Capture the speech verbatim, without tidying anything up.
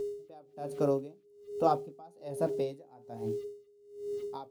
पे आप टच करोगे तो आपके पास ऐसा पेज आता है। आप